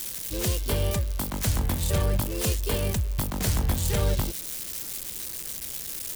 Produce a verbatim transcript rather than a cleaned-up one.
Шутники, шутники.